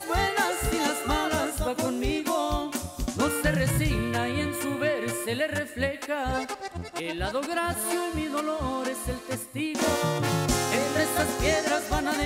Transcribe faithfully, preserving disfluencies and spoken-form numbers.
buenas y las malas va conmigo. No se resigna y en su ver se le refleja el lado gracio y mi dolor es el testigo. En estas piedras van a